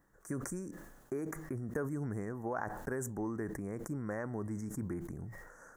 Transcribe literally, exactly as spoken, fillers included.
क्योंकि एक इंटरव्यू में वो एक्ट्रेस बोल देती हैं कि मैं मोदी जी की बेटी हूँ।